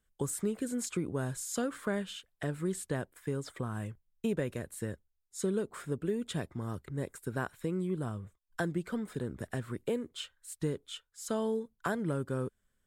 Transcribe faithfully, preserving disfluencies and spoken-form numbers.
or sneakers and streetwear so fresh every step feels fly. eBay gets it. So look for the blue check mark next to that thing you love and be confident that every inch, stitch, sole, and logo